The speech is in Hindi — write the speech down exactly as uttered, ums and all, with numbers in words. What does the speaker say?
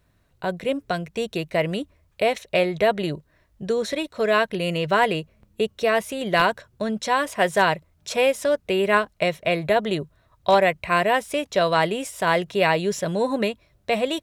अग्रिम पंक्ति के कर्मी एफ़ एल डब्ल्यू, दूसरी खुराक लेने वाले इक्यासी लाख उनचास हजार छः सौ तेरह एफ़ एल डब्ल्यू और अठारह से चौवालीस साल के आयु समूह में पहली